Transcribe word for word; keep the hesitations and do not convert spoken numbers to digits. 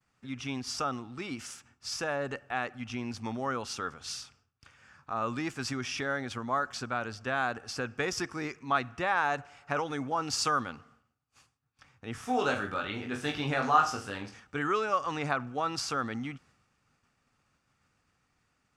Eugene's son, Leif, said at Eugene's memorial service. Uh, Leif, as he was sharing his remarks about his dad, said, basically, my dad had only one sermon. And he fooled everybody into thinking he had lots of things, but he really only had one sermon. You